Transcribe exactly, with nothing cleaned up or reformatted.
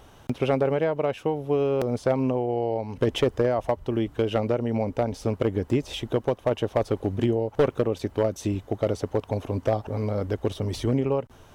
Pentru Jandarmeria Brașov înseamnă o pecete a faptului că jandarmii montani sunt pregătiți și că pot face față cu brio oricăror situații cu care se pot confrunta în decursul misiunilor.